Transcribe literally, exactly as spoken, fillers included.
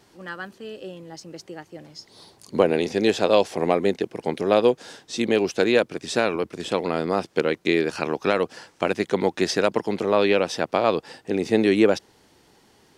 un avance en las investigaciones. Bueno, el incendio se ha dado formalmente por controlado. Sí me gustaría precisar, lo he precisado alguna vez más, pero hay que dejarlo claro. Parece como que se da por controlado y ahora se ha apagado. El incendio lleva